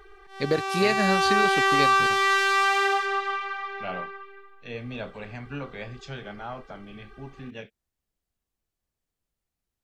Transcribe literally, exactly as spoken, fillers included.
es ver quiénes han sido sus clientes. Claro. Eh, mira, por ejemplo, lo que habías dicho del ganado también es útil, ya que